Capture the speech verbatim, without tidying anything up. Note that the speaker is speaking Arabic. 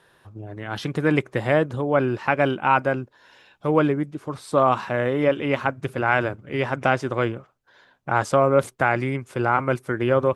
يعني عشان كده الاجتهاد هو الحاجة الأعدل، هو اللي بيدي فرصة حقيقية لأي حد في العالم، أي حد عايز يتغير، يعني سواء بقى في التعليم، في العمل، في الرياضة،